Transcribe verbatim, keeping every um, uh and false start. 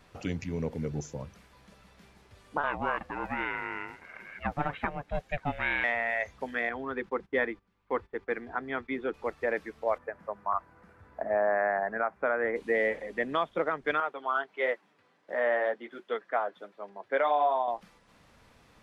in più uno come Buffon. Ma guarda, lo conosciamo tutti come, come uno dei portieri, forse per, a mio avviso il portiere più forte, insomma, eh, nella storia de, de, del nostro campionato, ma anche eh, di tutto il calcio, insomma. Però